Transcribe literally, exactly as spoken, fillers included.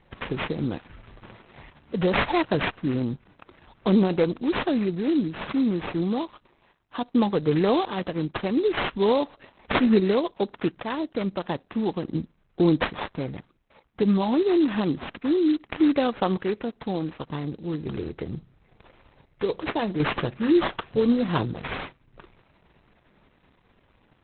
sema das Herrschaftsgehen und man dem außergewöhnlich schönen Sommer hat man de lo alter in ziemlich schwach sich lo auf die Kaltemperaturen umzustellen. De Morgen haben drei Mitglieder vom Repertoireverein angeladen. Der Aussagungstarif ohne Hammes.